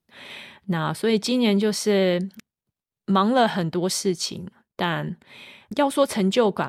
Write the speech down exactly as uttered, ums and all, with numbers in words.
那所以今年就是忙了很多事情，但要说成就感